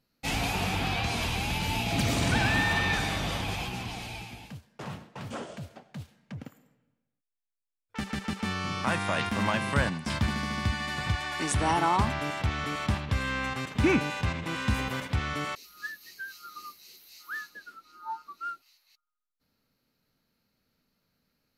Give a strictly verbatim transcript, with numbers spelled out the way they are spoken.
I fight for my friends. Is that all? Hmm.